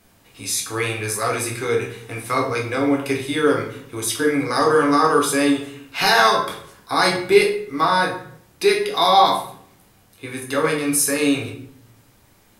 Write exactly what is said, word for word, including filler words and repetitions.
He screamed as loud as he could and felt like no one could hear him. He was screaming louder and louder, saying, "Help! I bit my dick off!" He was going insane.